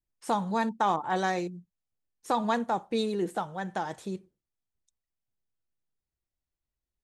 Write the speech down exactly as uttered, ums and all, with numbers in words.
สองวันต่ออะไรสองวันต่อปีหรือสองวันต่ออาทิตย์